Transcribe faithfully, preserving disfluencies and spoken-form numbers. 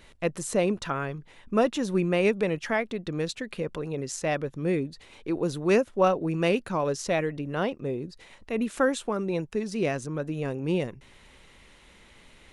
At the same time, much as we may have been attracted to Mister Kipling and his Sabbath moods, it was with what we may call his Saturday night moods that he first won the enthusiasm of the young men.